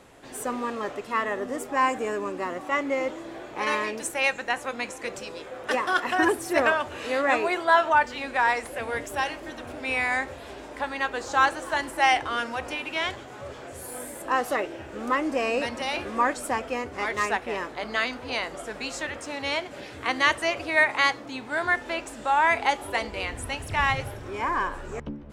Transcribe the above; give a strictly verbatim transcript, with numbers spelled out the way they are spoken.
Someone let the cat out of this bag, the other one got offended. And I hate to say it, but that's what makes good T V. Yeah, that's true. So, you're right. And we love watching you guys, so we're excited for the premiere. Coming up at Shahs of Sunset on what date again? Uh, sorry, Monday, Monday, March second at nine p.m. At nine p.m. So be sure to tune in. And that's it here at the Rumor Fix Bar at Sundance. Thanks, guys. Yeah.